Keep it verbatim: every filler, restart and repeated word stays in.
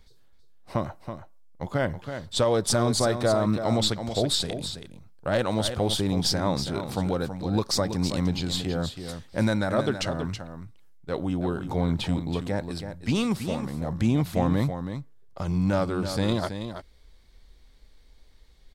Huh. Huh. Okay. Okay. So it sounds, so it sounds like, um, like um, almost like almost pulsating, like pulsating, right? Almost right? pulsating, almost sounds, sounds from what it from what looks it like in the images, in the images here. here. And then that, and other, then that term other term that we were that we going, to going to look at is beamforming. Now, beamforming, another, another thing. thing. I,